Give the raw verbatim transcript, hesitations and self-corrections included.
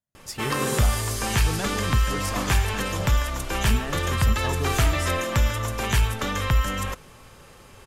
It's here to rise. Remember when you first saw the potential, and then through some elbow grease,